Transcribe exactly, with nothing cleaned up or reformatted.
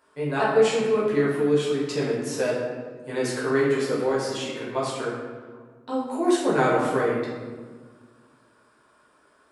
A not wishing to appear foolishly timid, said, in as courageous a voice as she could muster, "Of course we're not afraid."